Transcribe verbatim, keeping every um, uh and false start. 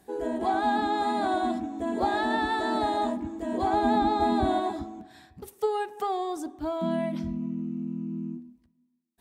Whoa, whoa, whoa, before it falls apart.